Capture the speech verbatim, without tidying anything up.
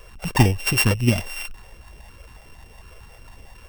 Of course, he said yes.